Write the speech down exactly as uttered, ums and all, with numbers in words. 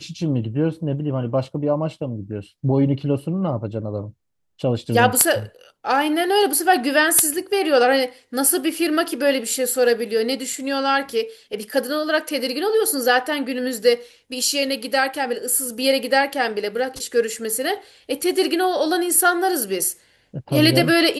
için mi gidiyoruz? Ne bileyim hani başka bir amaçla mı gidiyoruz? Boyunu kilosunu ne yapacaksın adamın? Ya Çalıştırdığın bu kişinin. se aynen öyle. Bu sefer güvensizlik veriyorlar. Hani nasıl bir firma ki böyle bir şey sorabiliyor? Ne düşünüyorlar ki? E bir kadın olarak tedirgin oluyorsun. Zaten günümüzde bir iş yerine giderken bile, ıssız bir yere giderken bile bırak iş görüşmesine. E tedirgin ol- olan insanlarız biz. E tabii Hele de canım. böyle